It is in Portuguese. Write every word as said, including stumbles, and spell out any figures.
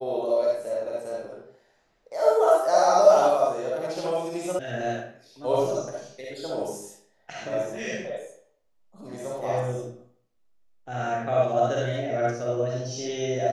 etc, etcétera. Eu adorava fazer, a gente chamava de mise en place. Hoje, ele chamou-se. Mas mise en place. A Coca-Cola também, agora que você falou, a gente